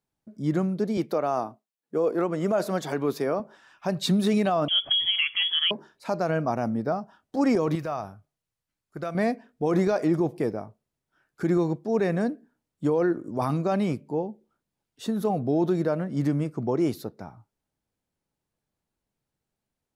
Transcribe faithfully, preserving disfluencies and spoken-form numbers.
이름들이 있더라. 요, 여러분 이 말씀을 잘 보세요. 한 짐승이 나온 사단을 말합니다. 뿔이 열이다. 그 다음에 머리가 일곱 개다. 그리고 그 뿔에는 열 왕관이 있고 신성 모독이라는 이름이 그 머리에 있었다.